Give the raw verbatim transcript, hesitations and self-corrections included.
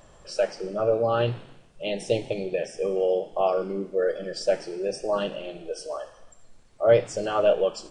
intersects with another line, and same thing with this. It will uh, remove where it intersects with this line and this line. Alright, so now that looks